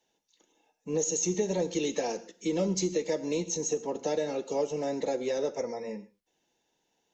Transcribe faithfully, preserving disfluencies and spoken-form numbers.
Necessite tranquil·litat i no em gite cap nit sense portar en el cos una enrabiada permanent.